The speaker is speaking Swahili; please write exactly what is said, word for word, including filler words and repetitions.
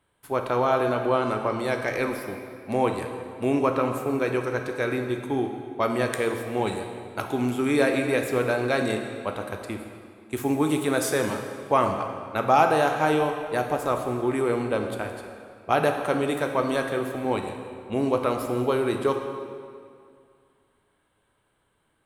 watawale na Bwana kwa miaka elfu moja. Mungu atamfunga joka katika lindi kuu kwa miaka elfu moja na kumzuia ili asiwadanganye watakatifu. Kifungu hiki kinasema kwamba na baada ya hayo yapasa afunguliwe muda mchache. Baada ya kukamilika kwa miaka elfu moja, Mungu atamfungua yule joka